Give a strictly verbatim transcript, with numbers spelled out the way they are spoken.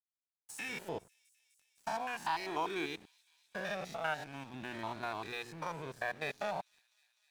사월 사일 월요일 수요일 전화하시는 분들 먼저 어제 신청으로 잘 됐죠?